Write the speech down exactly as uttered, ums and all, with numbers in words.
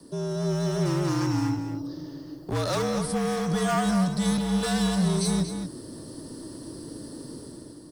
وأوفوا بعهد الله